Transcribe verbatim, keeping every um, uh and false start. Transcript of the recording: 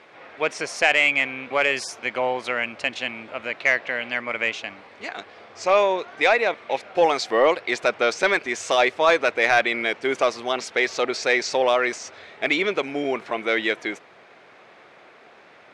What's the setting and what is the goals or intention of the character and their motivation? Yeah, so the idea of Poland's world is that the seventies sci-fi that they had in two thousand one Space Odyssey, Solaris, and even the moon from the year two thousand